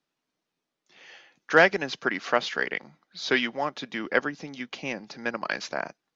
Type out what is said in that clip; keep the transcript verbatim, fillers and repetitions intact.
Dragon is pretty frustrating, so you want to do everything you can to minimize that.